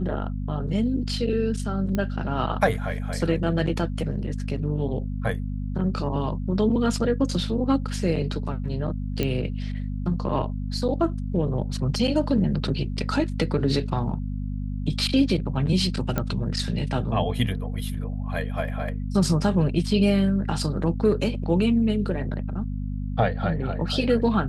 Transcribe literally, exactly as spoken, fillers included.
だ、まあ、年中さんだから、はいはいはいはい。それが成り立ってるんですけど、はい。なんか、子供がそれこそ小学生とかになって、なんか、小学校のその低学年の時って帰ってくる時間、いちじとかにじとかだと思うんですよね、多あ、分。お昼の、お昼の。はいはいはい。そうそう、多分いち限、あ、そのろく、え、ご限目ぐらいまでかな。はいなんで、はいはいおはいはい。昼ご飯